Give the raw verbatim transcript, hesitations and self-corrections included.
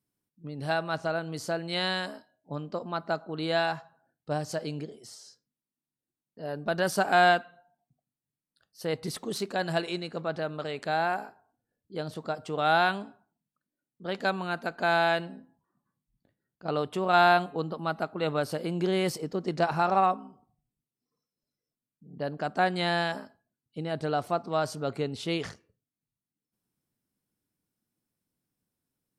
Minha masalan misalnya untuk mata kuliah bahasa Inggris. Dan pada saat saya diskusikan hal ini kepada mereka yang suka curang, mereka mengatakan kalau curang untuk mata kuliah bahasa Inggris itu tidak haram. Dan katanya ini adalah fatwa sebagian syekh.